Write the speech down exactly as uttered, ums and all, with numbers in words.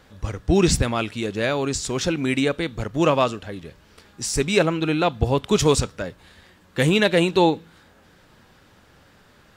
भरपूर इस्तेमाल किया जाए और इस सोशल मीडिया पे भरपूर आवाज़ उठाई जाए। इससे भी अल्हम्दुलिल्लाह बहुत कुछ हो सकता है। कहीं ना कहीं तो